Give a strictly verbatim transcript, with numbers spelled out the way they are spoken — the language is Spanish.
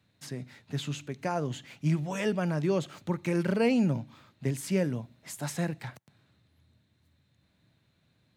de sus pecados y vuelvan a Dios, porque el reino del cielo está cerca.